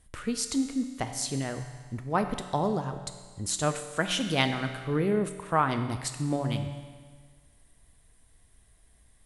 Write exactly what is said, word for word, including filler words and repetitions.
Priest and confess, you know, and wipe it all out, and start fresh again on a career of crime next morning.